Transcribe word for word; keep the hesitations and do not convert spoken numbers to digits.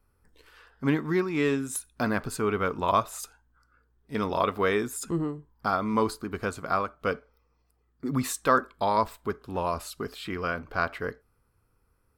I mean, it really is an episode about loss in a lot of ways, mm-hmm. uh, mostly because of Alec, but we start off with loss with Sheila and Patrick.